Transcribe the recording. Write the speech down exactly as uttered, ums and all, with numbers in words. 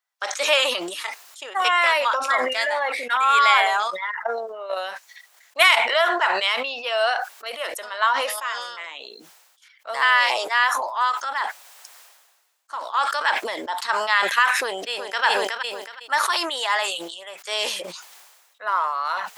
ประเจอย่างเงี้ยอยู่ด้วยกันเหมาะสมกันเลยคุณอ้อดีแล้วเออเนี่ยเรื่องแบบนี้มีเยอะไว้เดี๋ยวจะมาเล่าให้ฟังในได้ได้ของอ้อก็แบบของอ้อก็แบบเหมือนแบบทำงานภาคพื้นดินก็แบบก็แบบไม่ค่อยมีอะไรอย่างนี้เลยเจ้หรอ